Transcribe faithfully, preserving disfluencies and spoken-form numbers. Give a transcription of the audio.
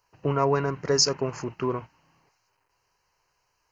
Una buena empresa con futuro.